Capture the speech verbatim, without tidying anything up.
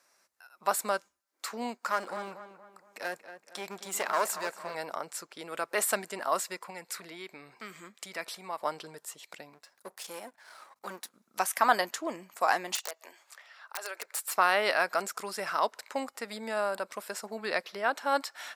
was man tun kann, um äh, gegen diese Auswirkungen anzugehen oder besser mit den Auswirkungen zu leben, mhm. die der Klimawandel mit sich bringt. Okay. Und was kann man denn tun, vor allem in Städten? Also da gibt es zwei äh, ganz große Hauptpunkte, wie mir der Professor Hubel erklärt hat.